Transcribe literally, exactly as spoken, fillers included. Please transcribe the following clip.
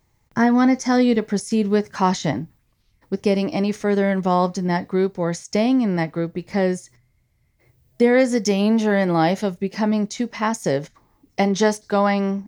I want to tell you to proceed with caution with getting any further involved in that group or staying in that group, because there is a danger in life of becoming too passive and just going